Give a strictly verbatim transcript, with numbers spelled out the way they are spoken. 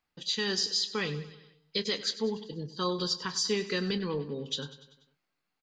Of Church Spring, it exported and sold as Pasuga mineral water.